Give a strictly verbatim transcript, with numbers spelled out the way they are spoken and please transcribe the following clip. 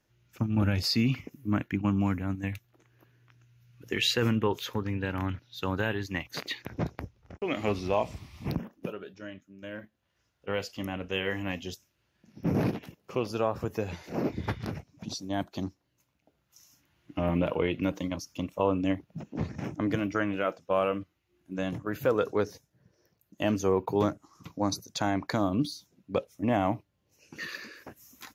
from what I see. There might be one more down there. But there's seven bolts holding that on, so that is next. Coolant hose is off. A little bit drained from there. The rest came out of there, and I just closed it off with a piece of napkin. Um, that way nothing else can fall in there. I'm going to drain it out the bottom and then refill it with AMSOIL coolant once the time comes. But for now,